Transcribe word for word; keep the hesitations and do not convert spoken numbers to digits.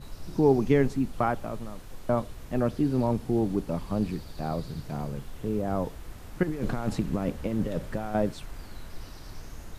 Pool with guaranteed five thousand dollars payout, and our season-long pool with a one hundred thousand dollars payout. Premium content like in-depth guides,